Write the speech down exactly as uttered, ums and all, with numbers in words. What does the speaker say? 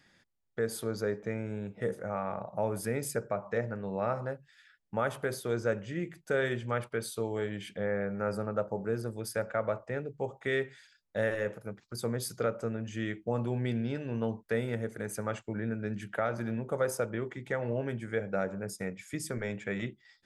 pessoas aí têm re- a ausência paterna no lar, né? Mais pessoas adictas, mais pessoas é, na zona da pobreza você acaba tendo, porque, é, por exemplo, principalmente se tratando de quando um menino não tem a referência masculina dentro de casa, ele nunca vai saber o que que é um homem de verdade, né? Assim, é dificilmente aí.